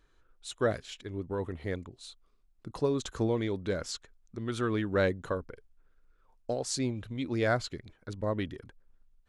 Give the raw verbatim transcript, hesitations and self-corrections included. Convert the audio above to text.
scratched and with broken handles, the closed colonial desk, the miserly rag carpet. All seemed mutely asking, as Bobby did,